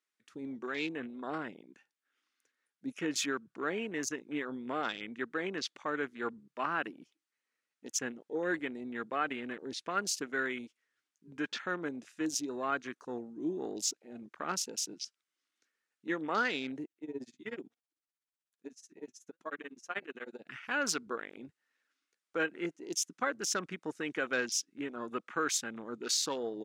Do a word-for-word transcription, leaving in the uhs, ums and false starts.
between brain and mind. Because your brain isn't your mind. Your brain is part of your body. It's an organ in your body, and it responds to very determined physiological rules and processes. Your mind is you. It's it's the part inside of there that has a brain, but it, it's the part that some people think of as, you know, the person or the soul